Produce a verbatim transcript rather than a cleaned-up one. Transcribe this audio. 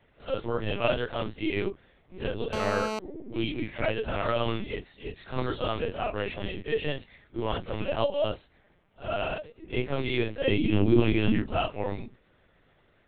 uh, where an advisor comes to you, you know, our, we, we've tried it on our own, it's, it's cumbersome, it's operationally inefficient, we want someone to help us. Uh, they come to you and say, you know, we want to get on your platform.